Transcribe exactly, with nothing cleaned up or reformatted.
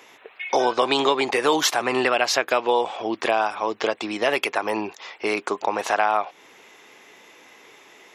O domingo vinte e dous tamén levarase a cabo outra outra actividade que tamén eh, comezará